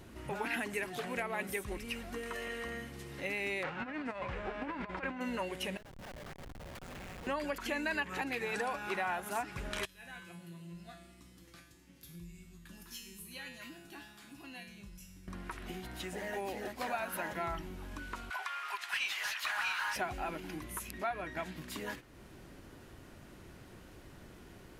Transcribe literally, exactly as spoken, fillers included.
ubu ntangira kubura abanjye gutyo eh muri no urumva ko ari muri mirongo icyenda mirongo icyenda na kane rero iraza izaragahuma munwa mu kiliziya Nyamuta niho narindi ubwo bazaga kutwica abatutsi babagamo